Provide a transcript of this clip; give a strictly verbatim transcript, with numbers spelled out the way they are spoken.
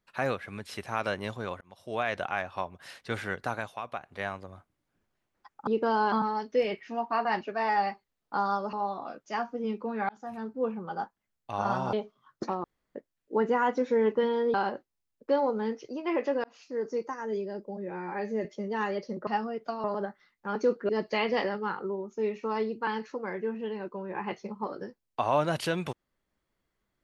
还有什么其他的？您会有什么户外的爱好吗？就是大概滑板这样子吗？一个呃，对，除了滑板之外，呃，然后家附近公园儿散散步什么的。哦我家就是跟呃跟我们应该是这个市最大的一个公园儿，而且评价也挺高，还会到的。然后就隔着窄窄的马路，所以说一般出门儿就是那个公园儿，还挺好的。哦，那真不。